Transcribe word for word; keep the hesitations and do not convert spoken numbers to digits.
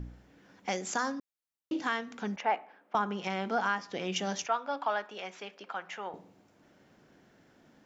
At some time, contract farming enables us to ensure stronger quality and safety control.